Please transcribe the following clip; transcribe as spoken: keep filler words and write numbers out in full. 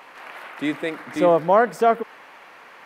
Do you think? Do so you, if Mark Zuckerberg